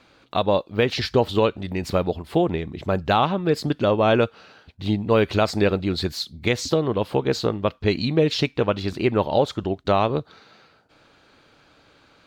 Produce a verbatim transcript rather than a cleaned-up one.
Aber welchen Stoff sollten die in den zwei Wochen vornehmen? Ich meine, da haben wir jetzt mittlerweile die neue Klassenlehrerin, die uns jetzt gestern oder vorgestern was per E-Mail schickte, was ich jetzt eben noch ausgedruckt habe.